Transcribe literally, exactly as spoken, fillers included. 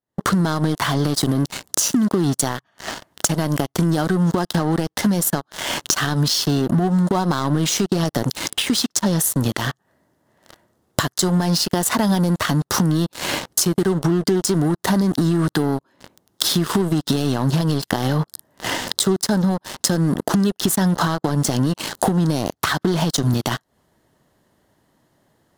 아픈 마음을 달래주는 친구이자 재난 같은 여름과 겨울의 틈에서 잠시 몸과 마음을 쉬게 하던 휴식처였습니다. 박종만 씨가 사랑하는 단풍이 제대로 물들지 못하는 이유도 기후위기의 영향일까요? 조천호 전 국립기상과학원장이 고민에 답을 해줍니다.